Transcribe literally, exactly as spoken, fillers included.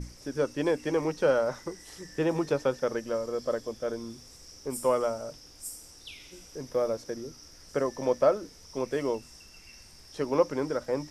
Sí, o sea, tiene, tiene mucha tiene mucha salsa Rick, la verdad, para contar en, en toda la en toda la serie. Pero como tal, como te digo, según la opinión de la gente,